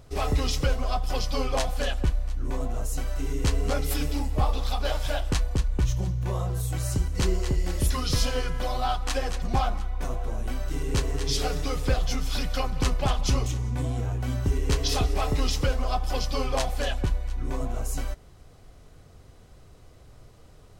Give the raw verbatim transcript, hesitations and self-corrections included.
Pas que je fais me rapproche de l'enfer. Loin de la cité. Même si tout part de travers, frère. Je compte pas me suicider. Ce que j'ai dans la tête, man. T'as pas idée. Je rêve de faire du fric comme de par Dieu. Tu n'y as l'idée. Chaque pas que je fais me rapproche de l'enfer. Loin de la cité.